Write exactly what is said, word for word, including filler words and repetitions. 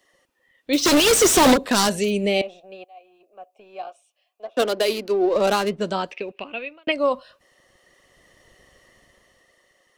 Više nisi samo Kazi, Nežnina i Matijas, znači ono da idu raditi zadatke u parovima, nego